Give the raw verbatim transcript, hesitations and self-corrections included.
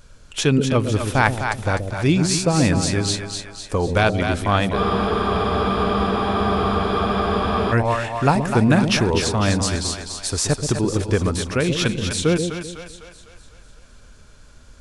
of the fact that these sciences, though badly defined, are, like the natural sciences, susceptible of demonstration in certain